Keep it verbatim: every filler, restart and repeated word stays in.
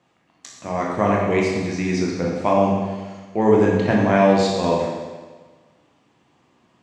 uh, chronic wasting disease has been found, or within ten miles of